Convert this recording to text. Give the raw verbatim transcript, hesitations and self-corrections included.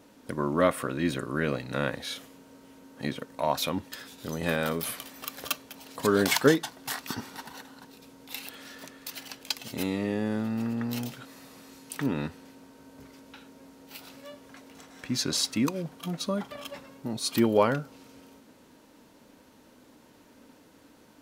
They were rougher. These are really nice. These are awesome. Then we have quarter inch grate and hmm piece of steel, looks like a little steel wire.